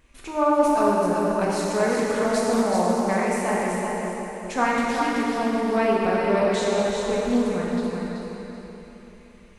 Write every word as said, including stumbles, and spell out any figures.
After all was over, I strode across the hall, very steadily, trying to keep the flame away by virtue of quick movement.